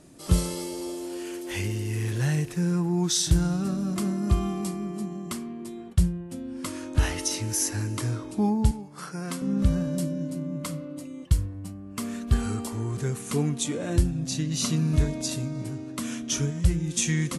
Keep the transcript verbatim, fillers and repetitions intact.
黑夜来的无声，爱情散的无痕，刻骨的风卷起心的情，吹去